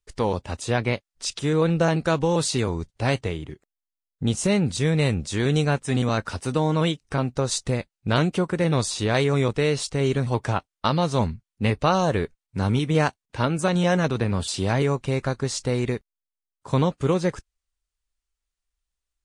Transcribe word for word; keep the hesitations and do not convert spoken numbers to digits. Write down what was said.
トを立ち上げ、地球温暖化防止を訴えている。にせんじゅうねんじゅうにがつには活動の一環として、南極での試合を予定しているほか、アマゾン、ネパール、ナミビア、タンザニアなどでの試合を計画している。このプロジェクト